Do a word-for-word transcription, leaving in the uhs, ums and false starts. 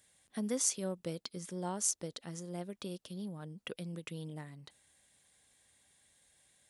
And this here bit is the last bit as I'll ever take anyone to In Between Land.